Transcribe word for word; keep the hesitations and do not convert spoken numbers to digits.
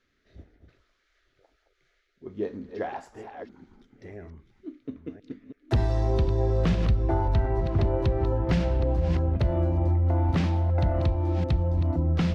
We're getting drastic. Damn.